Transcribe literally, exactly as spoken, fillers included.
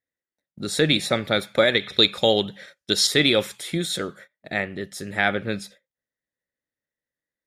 The city is sometimes poetically called "the city of Teucer and its inhabitants".